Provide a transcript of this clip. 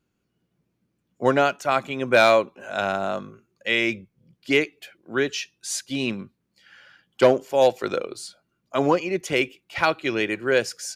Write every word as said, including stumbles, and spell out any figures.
We're not talking about um, a get-rich scheme. Don't fall for those. I want you to take calculated risks.